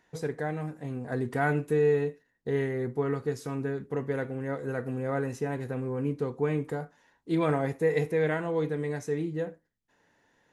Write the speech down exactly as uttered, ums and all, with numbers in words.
cercanos en Alicante, eh, pueblos que son de, propia de la comunidad, de la comunidad valenciana, que está muy bonito, Cuenca. Y bueno, este, este verano voy también a Sevilla.